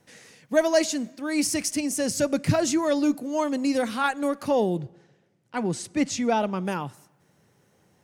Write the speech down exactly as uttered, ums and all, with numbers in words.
Revelation three sixteen says, so because you are lukewarm and neither hot nor cold, I will spit you out of my mouth.